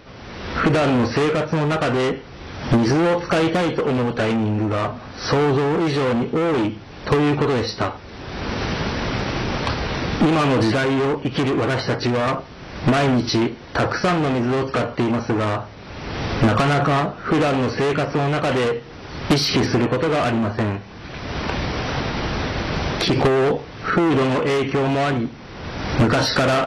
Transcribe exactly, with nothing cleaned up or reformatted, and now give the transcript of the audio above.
普段の生活の中で水を使いたいと思うタイミングが想像以上に多いということでした。今の時代を生きる私たちは毎日たくさんの水を使っていますが、なかなか普段の生活の中で意識することがありません。気候、風土の影響もあり、昔から